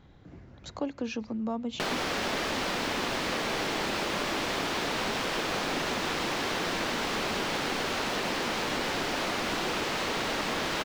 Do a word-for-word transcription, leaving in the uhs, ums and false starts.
сколько живут бабочки